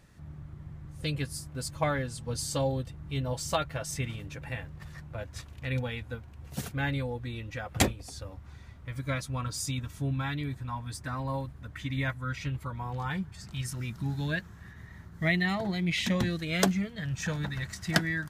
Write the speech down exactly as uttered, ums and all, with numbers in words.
I think it's this car is was sold in Osaka City in Japan. But anyway, the manual will be in Japanese. So if you guys want to see the full manual, you can always download the P D F version from online. Just easily Google it. Right now, let me show you the engine and show you the exterior.